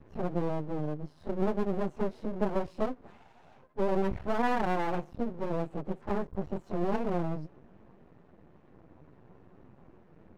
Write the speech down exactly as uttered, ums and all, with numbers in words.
sur l'organisation suite de recherche. Et à la fois, à la suite de cette expérience professionnelle,